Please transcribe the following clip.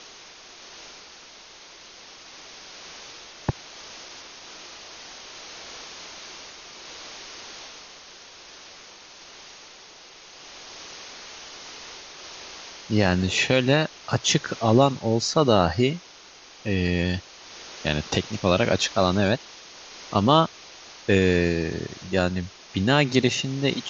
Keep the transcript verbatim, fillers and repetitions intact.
Yani şöyle açık alan olsa dahi e, yani teknik olarak açık alan evet ama e, yani bina girişinde iç